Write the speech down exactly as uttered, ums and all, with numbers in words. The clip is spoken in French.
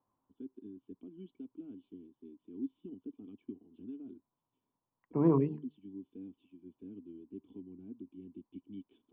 En fait, euh, c'est pas juste la plage, c'est c'est- c'est aussi en fait la nature en général. Par Oui, oui. exemple, si je veux faire, si je veux faire de- des promenades ou bien des pique-niques